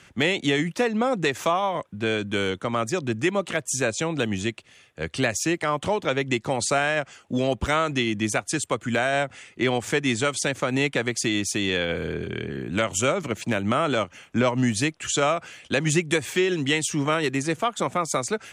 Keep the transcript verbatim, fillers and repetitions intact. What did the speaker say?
Mais il y a eu tellement d'efforts de, de comment dire, de démocratisation de la musique euh, classique, entre autres avec des concerts où on prend des, des artistes populaires et on fait des œuvres symphoniques avec ces, ces, euh, leurs œuvres, finalement, leur, leur musique, tout ça. La musique de film, bien souvent, il y a des efforts qui sont faits en ce sens-là.